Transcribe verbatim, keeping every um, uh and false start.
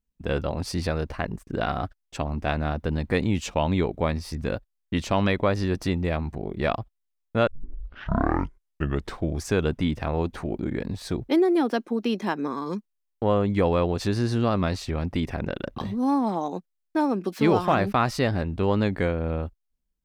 的东西，像是毯子啊、床单啊等等跟与床有关系的，与床没关系就尽量不要。那这个土色的地毯或土的元素，哎、欸，那你有在铺地毯吗？我有哎、欸，我其实是算蛮喜欢地毯的人、欸。哦，那很不错、啊。因为我后来发现很多那个